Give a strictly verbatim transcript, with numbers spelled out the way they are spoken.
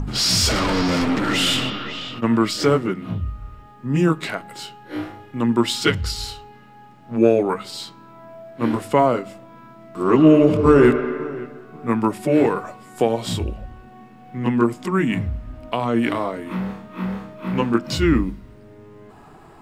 Salamanders. Number seven, meerkat. Number six, walrus. Number five, gorilla brave. Number four, fossil. Number three, eye eye. Number two,